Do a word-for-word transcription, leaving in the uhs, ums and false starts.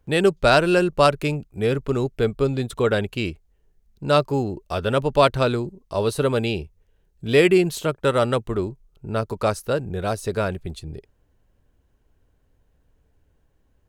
నేను parallel parking నేర్పును పెంపొందించుకోడానికి నాకు అదనపు పాఠాలు అవసరమని లేడీ ఇన్స్ట్రక్టర్ అన్నప్పుడు నాకు కాస్త నిరాశగా అనిపించింది.